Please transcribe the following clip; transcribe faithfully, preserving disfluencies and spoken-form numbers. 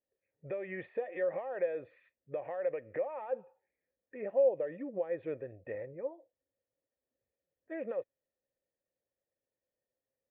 Though you set your heart as the heart of a god, behold, are you wiser than Daniel? There's no